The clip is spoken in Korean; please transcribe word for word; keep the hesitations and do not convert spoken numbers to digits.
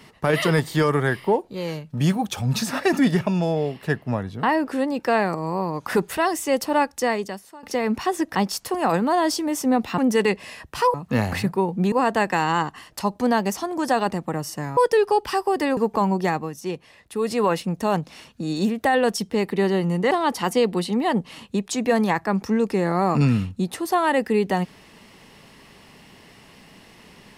발전에 기여를 했고 예. 미국 정치사에도 이게 한몫했고 말이죠. 아유 그러니까요. 그 프랑스의 철학자이자 수학자인 파스칼 치통이 얼마나 심했으면 밥 문제를 파고 예. 그리고 미국 하다가 적분하게 선구자가 돼버렸어요. 파고들고 파고들고 건국의 아버지 조지 워싱턴 이 일 달러 지폐에 그려져 있는데 자세히 보시면 입 주변이 약간 불룩해요. 음. 이 초상화를 그리다